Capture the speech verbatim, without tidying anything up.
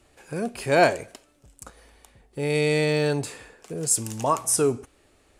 Okay. And there's some matzo